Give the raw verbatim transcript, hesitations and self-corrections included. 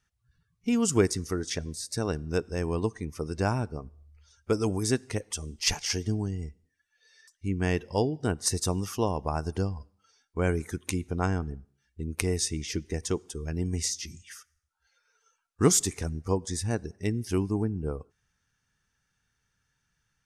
He was waiting for a chance to tell him that they were looking for the Dargon, but the wizard kept on chattering away. He made old Ned sit on the floor by the door, where he could keep an eye on him in case he should get up to any mischief. Rustican poked his head in through the window